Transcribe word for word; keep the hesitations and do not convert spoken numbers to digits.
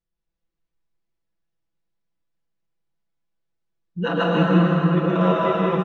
لا لا بيبقى بيبقى